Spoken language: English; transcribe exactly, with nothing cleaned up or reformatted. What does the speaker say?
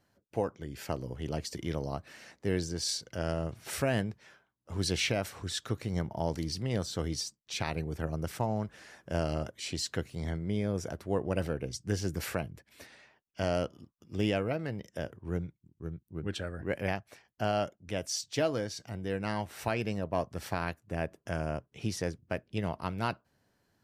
portly fellow. He likes to eat a lot. There's this uh, friend who's a chef who's cooking him all these meals. So he's chatting with her on the phone. Uh, she's cooking him meals at work, whatever it is. This is the friend. Uh, Leah Remini, uh, Rem, Rem, Rem, whichever, Re, yeah, uh, gets jealous, and they're now fighting about the fact that uh, he says, "But you know, I'm not